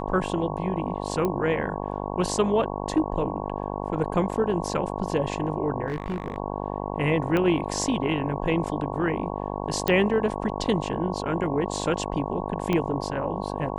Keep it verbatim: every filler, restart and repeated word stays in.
personal beauty, so rare, was somewhat too potent for the comfort and self-possession of ordinary people, and really exceeded in a painful degree the standard of pretensions under which such people could feel themselves at